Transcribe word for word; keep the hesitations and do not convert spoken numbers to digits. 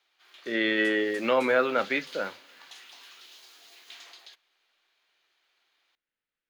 Eh, no, ¿me das una pista?